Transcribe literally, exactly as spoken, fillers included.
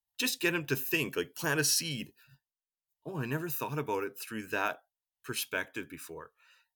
just get him to think, like plant a seed. Oh, I never thought about it through that perspective before.